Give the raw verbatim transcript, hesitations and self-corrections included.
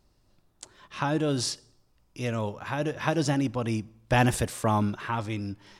How does, you know, how do, how does anybody benefit from having